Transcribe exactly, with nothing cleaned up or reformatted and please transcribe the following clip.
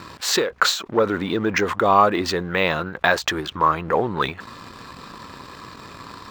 six. Whether the image of God is in man as to his mind only.